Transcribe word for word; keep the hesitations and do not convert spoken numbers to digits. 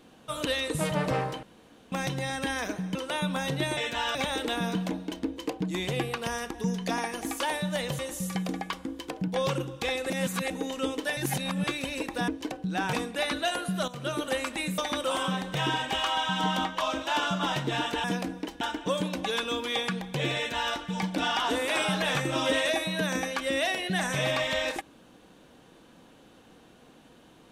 Mañana, la mañana, llena tu casa de fe, porque de seguro te evita la gente de los dolores y tesoro. Mañana por la mañana, óyelo bien, llena tu casa llena, de flores, llena, llena, llena.